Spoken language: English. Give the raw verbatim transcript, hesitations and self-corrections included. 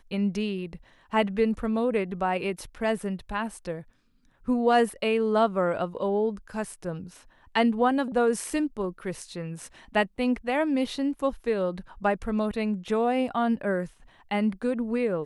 indeed, had been promoted by its present pastor, who was a lover of old customs, and one of those simple Christians that think their mission fulfilled by promoting joy on earth and goodwill